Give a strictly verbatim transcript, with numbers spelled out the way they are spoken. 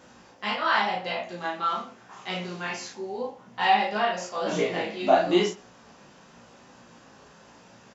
I know I had debt to my mum and to my school. I don't have a scholarship okay, like you but do. This